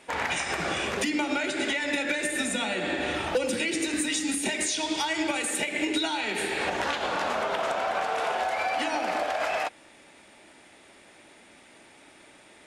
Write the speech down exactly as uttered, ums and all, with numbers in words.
Die man möchte gern der Beste sein und richtet sich einen Sexshop ein bei Second Life.